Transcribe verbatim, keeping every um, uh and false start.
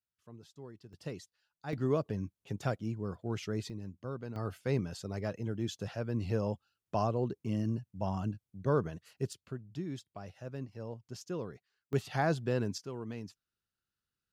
from the story to the taste. I grew up in Kentucky where horse racing and bourbon are famous, and I got introduced to Heaven Hill bottled in bond bourbon. It's produced by Heaven Hill Distillery, which has been and still remains